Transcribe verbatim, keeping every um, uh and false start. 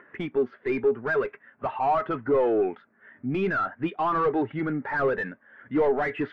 people's fabled relic, the heart of gold. Mina, the honorable human paladin, your righteous